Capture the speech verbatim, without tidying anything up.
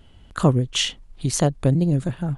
"Courage," he said, bending over her.